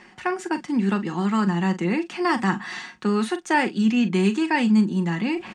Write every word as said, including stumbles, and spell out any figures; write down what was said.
프랑스 같은 유럽 여러 나라들, 캐나다, 또 숫자 일이 네 개가 있는 이 날을